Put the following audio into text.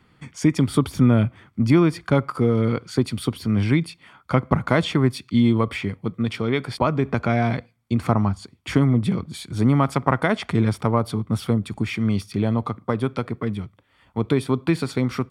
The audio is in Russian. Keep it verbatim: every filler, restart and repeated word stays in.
с этим, собственно, делать, как э, с этим, собственно, жить, как прокачивать и вообще. Вот на человека падает такая информация. Что ему делать? Заниматься прокачкой или оставаться вот на своем текущем месте? Или оно как пойдет, так и пойдет? Вот, то есть вот ты со своим